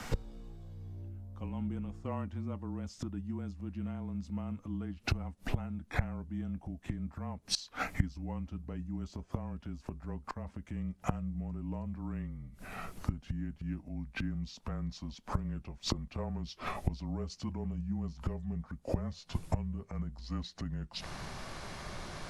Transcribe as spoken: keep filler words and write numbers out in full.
Colombian authorities have arrested a U S Virgin Islands man alleged to have planned Caribbean cocaine traps. He's wanted by U S authorities for drug trafficking and money laundering. thirty-eight-year-old James Spencer Springett of Saint Thomas was arrested on a U S government request under an existing ex-